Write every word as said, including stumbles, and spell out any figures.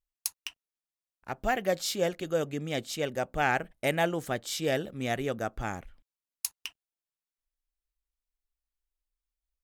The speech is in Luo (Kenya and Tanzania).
Apar gachiel kigoyo gi mia achiel gapar en aluf achiel mia ariyo gapar.